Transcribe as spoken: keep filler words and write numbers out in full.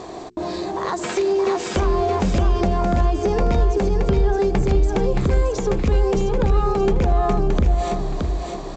I see the fire in your eyes, it makes me feel, it takes me high, so bring it on, girl.